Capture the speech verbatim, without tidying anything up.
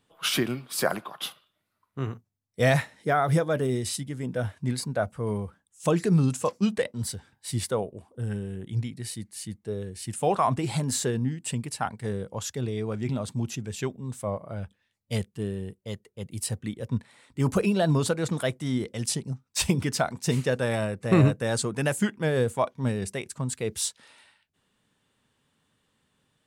sjældent særlig godt. Mm. Ja, ja, her var det Sigge Winther Nielsen, der på Folkemødet for Uddannelse sidste år øh, indledte sit, sit, øh, sit foredrag om det, hans øh, nye tænketank øh, også skal lave, og virkelig også motivationen for øh, at, øh, at, at etablere den. Det er jo på en eller anden måde, så er det jo sådan en rigtig altinget tænketank, tænkte jeg, da, da, mm-hmm. da jeg så. Den er fyldt med folk med statskundskabs